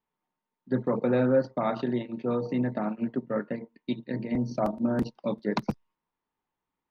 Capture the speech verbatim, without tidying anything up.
The propeller was partially enclosed in a tunnel to protect it against submerged objects.